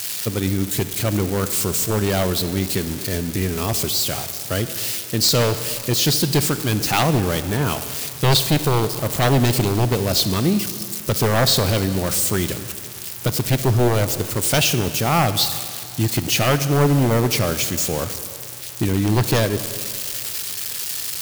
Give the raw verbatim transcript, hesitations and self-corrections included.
somebody who could come to work for forty hours a week and, and be in an office job, right? And so it's just a different mentality right now. Those people are probably making a little bit less money, but they're also having more freedom. But the people who have the professional jobs, you can charge more than you ever charged before. You know, you look at it,